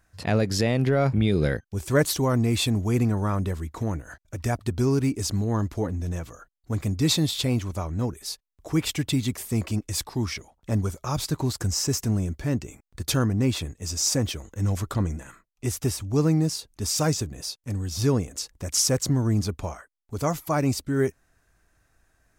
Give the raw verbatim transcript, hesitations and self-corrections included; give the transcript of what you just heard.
Alexandra Mueller. With threats to our nation waiting around every corner, adaptability is more important than ever. When conditions change without notice, quick strategic thinking is crucial. And with obstacles consistently impending, determination is essential in overcoming them. It's this willingness, decisiveness, and resilience that sets Marines apart. With our fighting spirit...